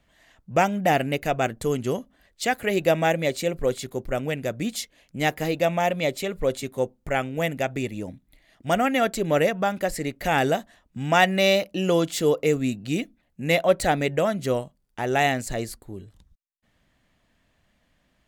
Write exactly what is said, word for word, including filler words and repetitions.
Bang' dar ne Kabar Tonjo chakre higa mar mia achiel prochiko prang'wen gabich nyaka higa mar mia achiel prochiko prang'wen gabiriyo. Mano ne otimore bang' ka sirikal mane locho e wigi ne otame donjo Alliance High School.